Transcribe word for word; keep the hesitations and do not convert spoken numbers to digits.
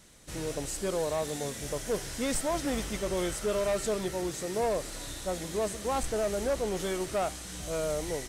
Ну, там, с первого раза может не так. Ну, есть сложные витки, которые с первого раза все равно не получится, но как бы глаз, глаз когда наметан, уже и рука, э, ну,